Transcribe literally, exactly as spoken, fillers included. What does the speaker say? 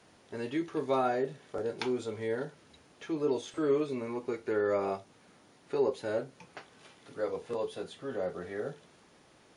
And they do provide, if I didn't lose them here, two little screws, and they look like they're uh, Phillips head. I'll grab a Phillips head screwdriver here.